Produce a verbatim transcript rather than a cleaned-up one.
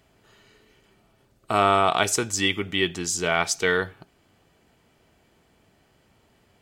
Uh, I said Zeke would be a disaster.